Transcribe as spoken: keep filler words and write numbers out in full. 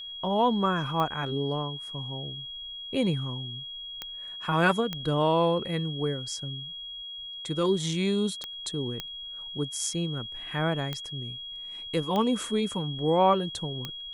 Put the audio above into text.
All my heart I long for home, any home, however dull and wearisome. To those used to it would seem a paradise to me, if only free from brawl and tumult.